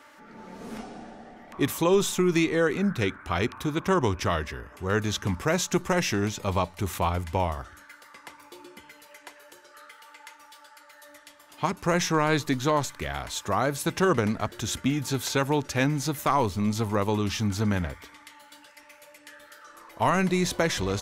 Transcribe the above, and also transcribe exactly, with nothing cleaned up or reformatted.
It flows through the air intake pipe to the turbocharger, where it is compressed to pressures of up to five bar. Hot pressurized exhaust gas drives the turbine up to speeds of several tens of thousands of revolutions a minute. R and D specialists